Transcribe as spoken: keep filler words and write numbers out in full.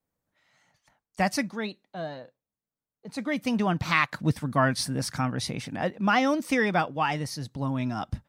That's a great, uh, it's a great thing to unpack with regards to this conversation. I, my own theory about why this is blowing up